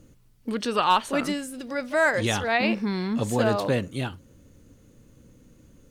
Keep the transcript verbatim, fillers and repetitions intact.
Which is awesome. Which is the reverse, yeah. right? Mm-hmm. Of what so, it's been, yeah.